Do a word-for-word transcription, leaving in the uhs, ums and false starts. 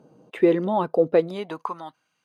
actuellement accompagné de commentaires.